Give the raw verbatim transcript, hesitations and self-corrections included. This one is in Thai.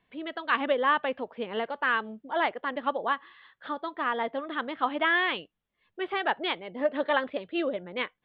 พี่ไม่ต้องการให้เบลล่าไปถกเถียงอะไรก็ตามเมื่อไหร่ก็ตามที่เขาบอกว่าเขาต้องการอะไรเธอต้องทำให้เขาให้ได้ไม่ใช่แบบเนี่ยเนี่ยเธอเธอกำลังเถียงพี่อยู่เห็นไหมเนี่ย